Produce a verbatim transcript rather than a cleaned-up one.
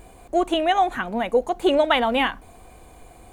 กูทิ้งไม่ลงถังตรงไหนกูก็ทิ้งลงไปแล้วเนี่ย